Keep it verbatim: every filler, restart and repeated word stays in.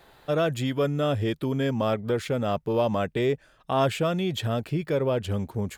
મારા જીવનના હેતુને માર્ગદર્શન આપવા માટે આશાની ઝાંખી કરવા ઝંખું છું.